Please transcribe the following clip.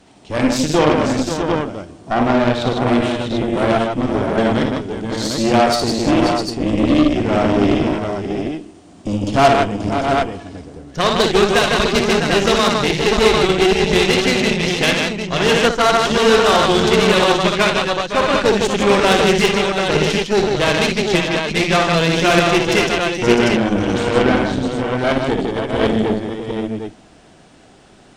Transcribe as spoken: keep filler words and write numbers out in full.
Kendisi de orada, kendisi de orada. Anayasa değişikliği dayatmadır demek, siyaseti, milli iradeyi inkar etmek. Tam da gözler paketin ne zaman D S T'ye gönderileceğine çevrilmişken, anayasa tartışmalarını aldı önceki Yavaş Bakan, kafa karıştırıyorlar dedi. Karışıklığı gidermek için meydanlara işaret etti. Söylensiz söylerken,